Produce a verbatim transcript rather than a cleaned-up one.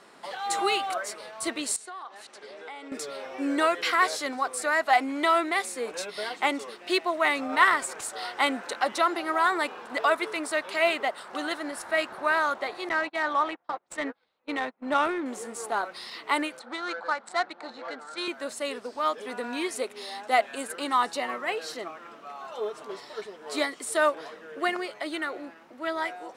tweaked to be soft and no passion whatsoever and no message, and people wearing masks and uh, jumping around like everything's okay, that we live in this fake world, that, you know, yeah, lollipops and, you know, gnomes and stuff. And it's really quite sad because you can see the state of the world through the music that is in our generation. So when we, you know, we're like, well,